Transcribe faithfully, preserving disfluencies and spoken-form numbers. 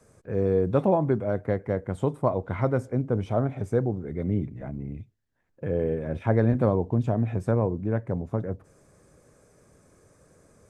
آه، ده طبعا بيبقى ك- ك- كصدفه او كحدث انت مش عامل حسابه، بيبقى جميل يعني. آه، الحاجه اللي انت ما بتكونش عامل حسابها وبتجيلك كمفاجاه